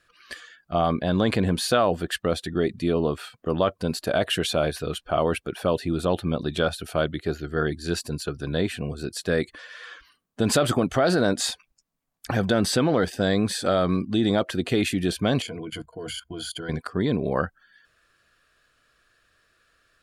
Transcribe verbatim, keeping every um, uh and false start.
Um, and Lincoln himself expressed a great deal of reluctance to exercise those powers, but felt he was ultimately justified because the very existence of the nation was at stake. Then subsequent presidents have done similar things um, leading up to the case you just mentioned, which, of course, was during the Korean War.